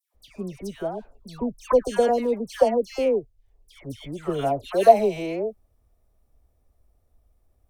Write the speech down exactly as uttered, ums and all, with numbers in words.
किमतीच्या दुप्पट दराने विकत आहेत ते. किती घृणास्पद आहे हे.